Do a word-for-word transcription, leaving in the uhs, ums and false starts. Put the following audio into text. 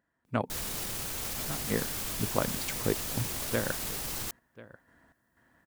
No, not here, replied Mister Claypool. There, there.